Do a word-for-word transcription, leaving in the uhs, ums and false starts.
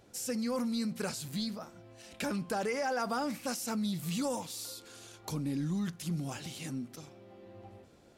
Señor, mientras viva, cantaré alabanzas a mi Dios con el último aliento.